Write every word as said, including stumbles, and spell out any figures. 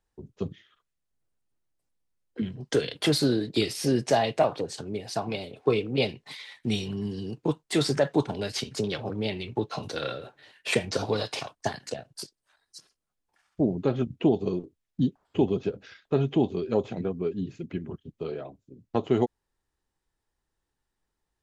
嗯，对，就是也是在道德层面上面会面临不，就是在不同的情境也会面临不同的选择或者挑战这样子。不，但是作者一作者讲，但是作者要强调的意思并不是这样子。他最后